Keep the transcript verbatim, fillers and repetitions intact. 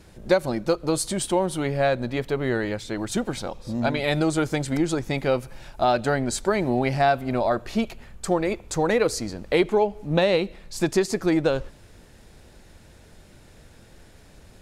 Definitely. Th those two storms we had in the D F W area yesterday were supercells. Mm-hmm. I mean, and those are things we usually think of uh, during the spring when we have, you know, our peak tornado, tornado season. April, May, statistically, the